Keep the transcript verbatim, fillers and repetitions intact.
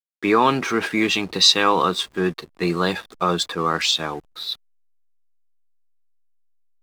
Beyond refusing to sell us food, they left us to ourselves.